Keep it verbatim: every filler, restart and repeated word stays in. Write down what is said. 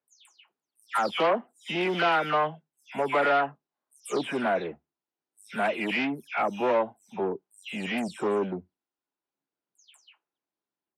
atọ n'ime anọ mụbara otu narị na iri abụọ bụ iri itoolu.